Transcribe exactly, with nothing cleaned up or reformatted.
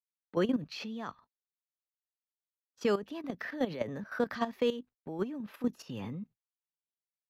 不用吃药。酒店的客人喝咖啡不用付钱。